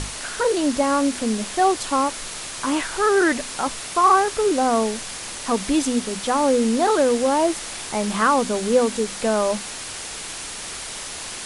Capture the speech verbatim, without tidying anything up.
Coming down from the hilltop, I heard afar below how busy the jolly miller was, and how the wheel did go.